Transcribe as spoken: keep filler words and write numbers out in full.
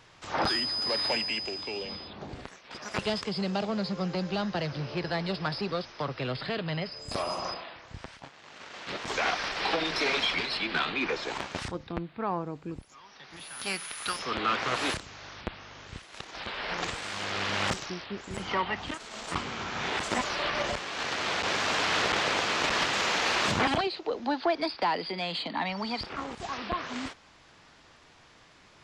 Sí, about twenty people calling. Que sin embargo no se contemplan para infligir daños masivos porque los gérmenes από τον πρόωρο πλούτο και το We've witnessed that as a nation. I mean, we have